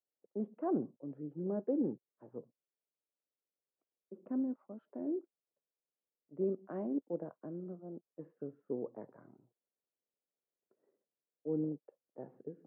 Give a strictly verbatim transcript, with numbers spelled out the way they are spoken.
nicht kann und wie ich nun mal bin. Also ich kann mir vorstellen, dem einen oder anderen ist es so ergangen. Und das ist